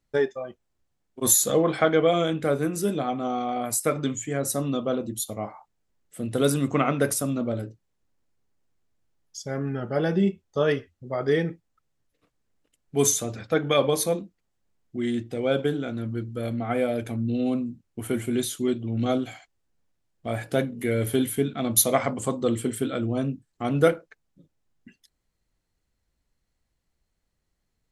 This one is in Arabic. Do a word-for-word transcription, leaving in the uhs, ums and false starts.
ازاي طيب؟ بص، اول حاجه بقى انت هتنزل، انا هستخدم فيها سمنه بلدي بصراحه. فانت لازم يكون عندك سمنه بلدي. سمنة بلدي، طيب وبعدين؟ بص، هتحتاج بقى بصل وتوابل. انا بيبقى معايا كمون وفلفل اسود وملح. وهحتاج فلفل، انا بصراحه بفضل الفلفل الوان. عندك؟